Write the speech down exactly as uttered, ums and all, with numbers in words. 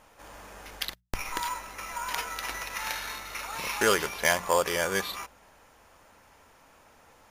Really good sound quality out of this.